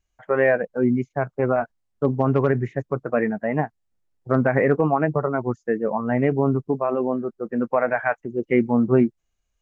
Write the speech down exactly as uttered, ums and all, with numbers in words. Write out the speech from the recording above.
আসলে আর ওই নিঃস্বার্থে বা চোখ বন্ধ করে বিশ্বাস করতে পারি না, তাই না? কারণ দেখা এরকম অনেক ঘটনা ঘটছে যে অনলাইনে বন্ধু খুব ভালো বন্ধুত্ব, কিন্তু পরে দেখা যাচ্ছে যে সেই বন্ধুই